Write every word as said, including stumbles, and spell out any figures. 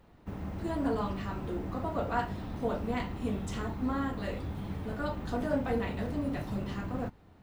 เพื่อนมาลองทำดูก็ปรากฏว่าผลเนี่ยเห็นชัดมากเลยแล้วก็เขาเดินไปไหนแล้วจะมีแต่คนทักว่าแบบ